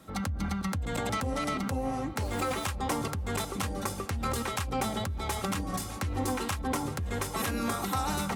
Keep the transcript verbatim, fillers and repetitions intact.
And my heart